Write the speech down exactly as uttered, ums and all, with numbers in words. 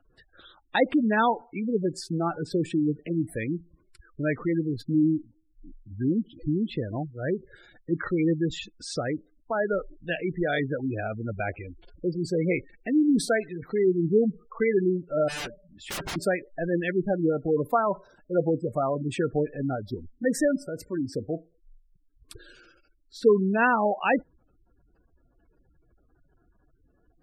I can now, even if it's not associated with anything, when I created this new Zoom new channel, right, it created this site by the, the A P Is that we have in the back end. Basically saying, hey, any new site is created in Zoom, create a new uh, SharePoint site, and then every time you upload a file, it uploads the file into SharePoint and not Zoom. Makes sense? That's pretty simple. So now I